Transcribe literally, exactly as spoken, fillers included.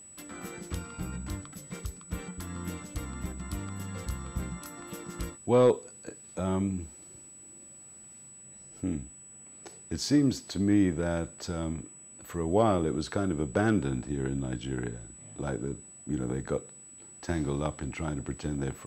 Well, um, hmm. It seems to me that um, for a while it was kind of abandoned here in Nigeria, like the, you know, they got tangled up in trying to pretend they're